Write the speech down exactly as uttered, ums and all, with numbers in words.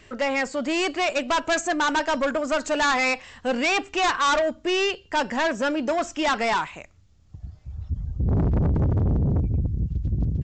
गए हैं सुधीर, एक बार फिर से मामा का बुलडोजर चला है। रेप के आरोपी का घर जमींदोज किया गया है।